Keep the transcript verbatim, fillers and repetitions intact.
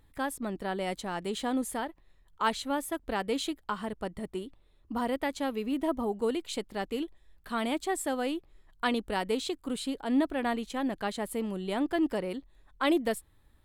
विकास मंत्रालयाच्या आदेशानुसार, आश्वासक प्रादेशिक आहार पद्धती भारताच्या विविध भौगोलिक क्षेत्रातील खाण्याच्या सवयी आणि प्रादेशिक कृषी अन्न प्रणालीच्या नकाशाचे मूल्यांकन करेल आणि दस्त